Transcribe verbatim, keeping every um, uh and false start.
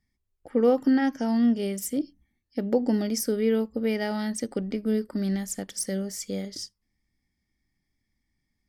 Ku Lwokuna akawungeezi ebbugumu lisuubirwa okubeera wansi ku diguli kkumi na ssatu Celsius.